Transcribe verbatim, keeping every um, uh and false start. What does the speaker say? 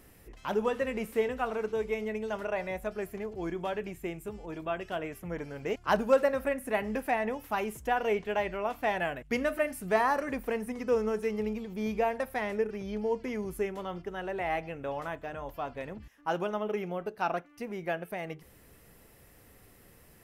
അതുപോലെ തന്നെ ഡിസൈനും കളർ എടുത്ത് നോക്കി കഴിഞ്ഞാൽ നമ്മുടെ റെനേസ പ്ലസിന് ഒരുപാട് ഡിസൈൻസും ഒരുപാട് കളേഴ്സും വരുന്നുണ്ട്. അതുപോലെ തന്നെ ഫ്രണ്ട്സ് രണ്ട് ഫാനും ഫൈവ് സ്റ്റാർ റേറ്റഡ് ആയിട്ടുള്ള ഫാനാണ്. പിന്നെ ഫ്രണ്ട്സ് വേറൊരു ഡിഫറൻസ് എനിക്ക് തോന്നുന്നു വെച്ച് കഴിഞ്ഞിട്ടുണ്ടെങ്കിൽ വീഗാന്റെ ഫാനിൽ റീമോട്ട് യൂസ് ചെയ്യുമ്പോൾ നമുക്ക് നല്ല ലാഗ് ഉണ്ട് ഓൺ ആക്കാനും ഓഫ് ആക്കാനും. അതുപോലെ നമ്മൾ റീമോട്ട് കറക്റ്റ് വീഗാന്റെ ഫാനിക്ക്